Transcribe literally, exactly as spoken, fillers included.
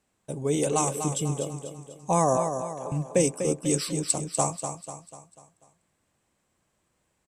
在维也纳附近的阿尔滕贝格别墅长大。